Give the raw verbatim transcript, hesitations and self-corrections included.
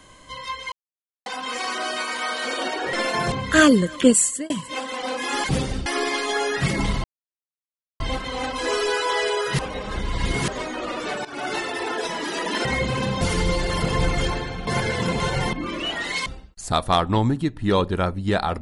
Al che se. سفرنامه پیاده‌روی